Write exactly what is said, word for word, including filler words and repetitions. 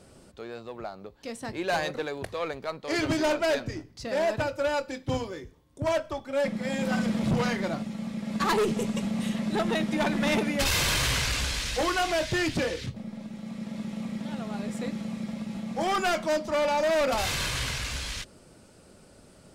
estoy desdoblando. Y la gente le gustó, le encantó. Y finalmente, de estas tres actitudes, ¿cuál tú crees que es la de tu suegra? Ay, lo metió al medio. Una metiche. No lo va a decir. Una controladora.